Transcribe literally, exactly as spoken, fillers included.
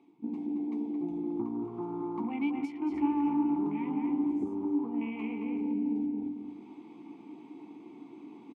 When it took our breaths away,